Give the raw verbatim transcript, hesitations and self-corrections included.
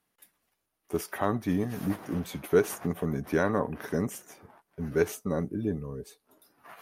Das County liegt im Südwesten von Indiana und grenzt im Westen an Illinois.